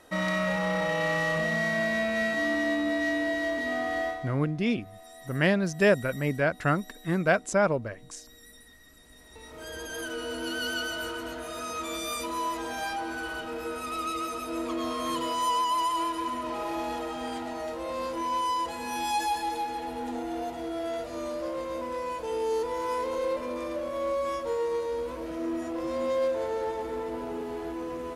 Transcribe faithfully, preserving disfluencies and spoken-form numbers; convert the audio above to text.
No, indeed. The man is dead that made that trunk and that saddlebags.